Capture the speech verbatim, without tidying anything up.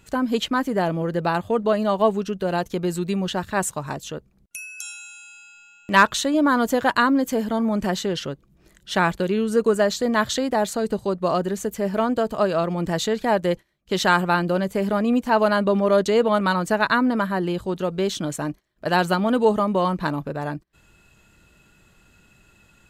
گفتم حکمتی در مورد برخورد با این آقا وجود دارد که به زودی مشخص خواهد شد. نقشه مناطق امن تهران منتشر شد. شهرداری روز گذشته نقشه‌ای در سایت خود با آدرس تهران دات آی آر منتشر کرده که شهروندان تهرانی می توانند با مراجعه به آن مناطق امن محله خود را بشناسند و در زمان بحران با آن پناه ببرند.